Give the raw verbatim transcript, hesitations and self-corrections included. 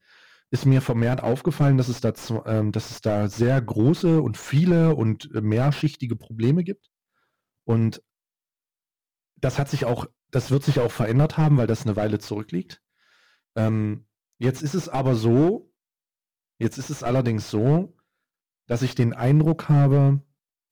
ist mir vermehrt aufgefallen, dass es da, ähm, dass es da sehr große und viele und mehrschichtige Probleme gibt. Und das hat sich auch, das wird sich auch verändert haben, weil das eine Weile zurückliegt. Ähm, jetzt ist es aber so, jetzt ist es allerdings so, dass ich den Eindruck habe,